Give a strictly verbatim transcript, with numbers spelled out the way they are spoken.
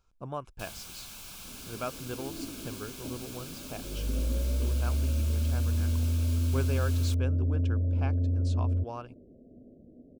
A month passes. At about the middle of September, the little ones hatch, but without leaving their tabernacle, where they are to spend the winter packed in soft wadding.